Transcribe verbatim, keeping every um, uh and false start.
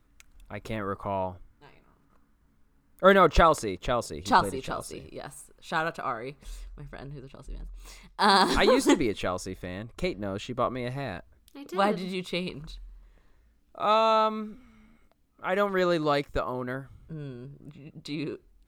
I can't recall. No, you don't. Or no, Chelsea. Chelsea. He Chelsea, Chelsea. Chelsea. Yes. Shout out to Ari, my friend who's a Chelsea fan. Uh, I used to be a Chelsea fan. Kate knows. She bought me a hat. I did. Why did you change? Um, I don't really like the owner. Mm. Do you